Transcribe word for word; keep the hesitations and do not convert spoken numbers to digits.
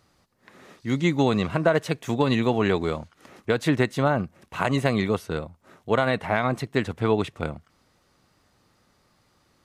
육이구오 님, 한 달에 책 두 권 읽어보려고요. 며칠 됐지만 반 이상 읽었어요. 올 한해 다양한 책들 접해보고 싶어요.